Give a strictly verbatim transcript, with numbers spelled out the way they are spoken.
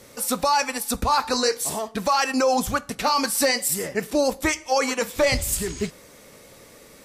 Surviving this apocalypse, uh-huh. Dividing those with the common sense, yeah. And forfeit all your defense.